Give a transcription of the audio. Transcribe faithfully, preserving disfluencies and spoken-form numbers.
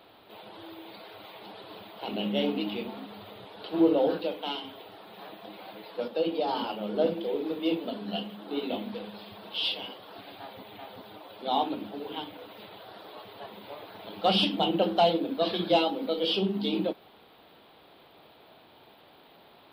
thành ra gây cái chuyện thua lỗ cho ta. Rồi tới già rồi lớn tuổi mới biết mình là đi lòng đường sai. Nhỏ mình hung hăng, mình có sức mạnh trong tay, mình có cái dao, mình có cái súng chỉ trong